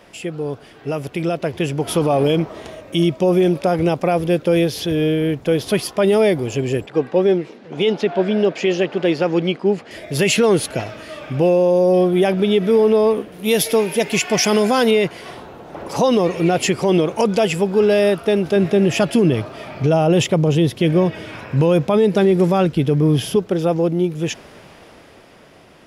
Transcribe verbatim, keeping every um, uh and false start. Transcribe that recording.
Bo w tych latach też boksowałem i powiem tak naprawdę to jest, to jest coś wspaniałego, że tylko powiem, więcej powinno przyjeżdżać tutaj zawodników ze Śląska, bo jakby nie było, no jest to jakieś poszanowanie, honor, znaczy honor, oddać w ogóle ten, ten, ten szacunek dla Leszka Barzyńskiego, bo pamiętam jego walki, to był super zawodnik.